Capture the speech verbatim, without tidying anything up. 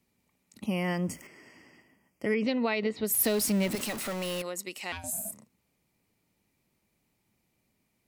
And the reason why this was so significant for me was because